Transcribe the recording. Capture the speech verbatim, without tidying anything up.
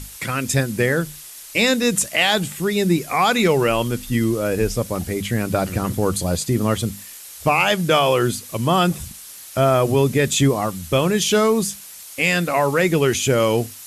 content there. And it's ad-free in the audio realm if you uh, hit us up on patreon.com forward slash Stephen Larson. five dollars a month uh, will get you our bonus shows and our regular show